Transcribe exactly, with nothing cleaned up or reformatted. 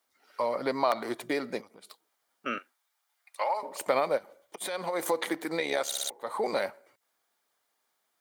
Ja, eller mallutbildning. Mm. Ja, spännande. Sen har vi fått lite nya versioner.